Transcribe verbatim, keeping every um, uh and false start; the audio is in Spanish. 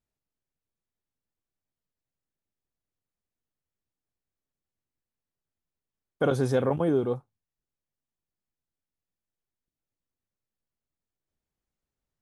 Pero se cerró muy duro.